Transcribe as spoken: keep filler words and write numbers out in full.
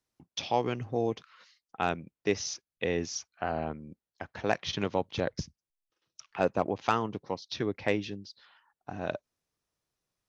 Tauren Hoard. Um, this is um, a collection of objects uh, that were found across two occasions. Uh,